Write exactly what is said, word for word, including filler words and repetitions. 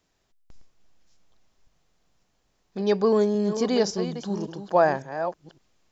мне было неинтересно дура тупая